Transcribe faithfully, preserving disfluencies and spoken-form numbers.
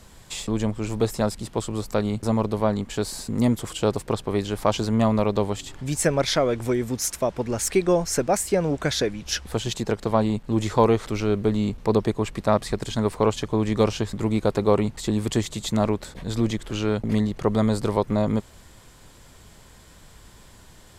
ludziom, którzy w bestialski sposób zostali zamordowani przez Niemców. Trzeba to wprost powiedzieć, że faszyzm miał narodowość. Wicemarszałek województwa podlaskiego Sebastian Łukaszewicz. Faszyści traktowali ludzi chorych, którzy byli pod opieką szpitala psychiatrycznego w Choroszczy, jako ludzi gorszych drugiej kategorii. Chcieli wyczyścić naród z ludzi, którzy mieli problemy zdrowotne. My